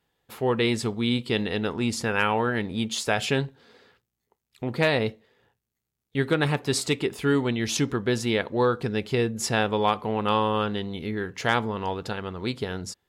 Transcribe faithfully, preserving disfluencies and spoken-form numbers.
four days a week and, and at least an hour in each session, okay, you're going to have to stick it through when you're super busy at work and the kids have a lot going on and you're traveling all the time on the weekends.